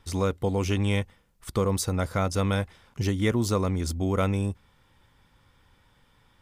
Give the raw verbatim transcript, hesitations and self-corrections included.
zlé položenie, v ktorom sa nachádzame, že Jeruzalem je zbúraný,